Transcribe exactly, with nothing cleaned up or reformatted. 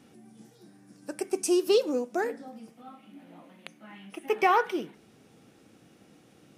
Look at the T V, Rupert. Look at the doggy.